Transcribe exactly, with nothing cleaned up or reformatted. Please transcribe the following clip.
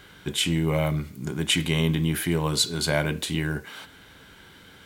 that you um, that you gained and you feel is, is added to your